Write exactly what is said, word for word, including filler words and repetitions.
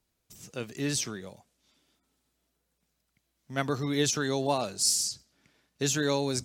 of Israel. Remember who Israel was. Israel was